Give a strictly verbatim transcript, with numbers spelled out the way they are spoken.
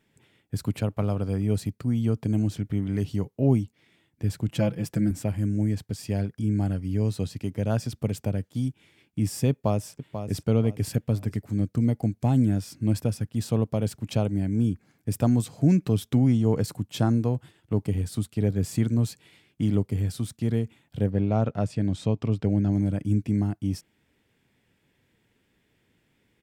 escuchar palabra de Dios. Y tú y yo tenemos el privilegio hoy de escuchar este mensaje muy especial y maravilloso. Así que gracias por estar aquí y sepas, sepas espero sepas, de que sepas sepas. de que cuando tú me acompañas, no estás aquí solo para escucharme a mí. Estamos juntos, tú y yo, escuchando lo que Jesús quiere decirnos y lo que Jesús quiere revelar hacia nosotros de una manera íntima y